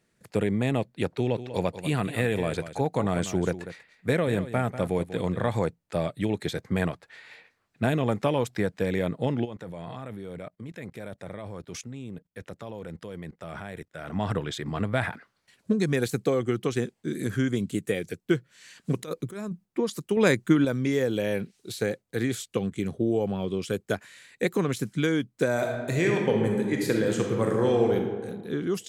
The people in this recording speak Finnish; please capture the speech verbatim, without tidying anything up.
Sektorin menot ja tulot ovat ihan erilaiset kokonaisuudet. Verojen päätavoite on rahoittaa julkiset menot. Näin ollen taloustieteilijän on luontevaa arvioida, miten kerätä rahoitus niin, että talouden toimintaa häiritään mahdollisimman vähän. Munkin mielestä toi on kyllä tosi hyvin kiteytetty, mutta kyllähän tuosta tulee kyllä mieleen se Ristonkin huomautus, että ekonomistit löytää helpommin itselleen sopivan roolin just